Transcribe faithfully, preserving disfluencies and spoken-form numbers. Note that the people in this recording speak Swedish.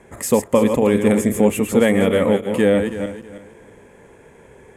soppa vid torget i Helsingfors och så regnade och eh,